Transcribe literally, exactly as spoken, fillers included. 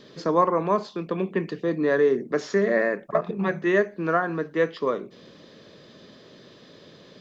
بره مصر انت ممكن تفيدني يا ريت، بس هي برضه الماديات، نراعي الماديات شويه.